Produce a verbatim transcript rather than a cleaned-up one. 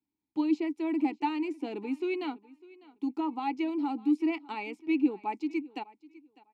पैसे चड घेता आनी सर्विसूय ना. तुका वाजेवन हांव दुसरें आय एस पी घेवपाचें चिंतता.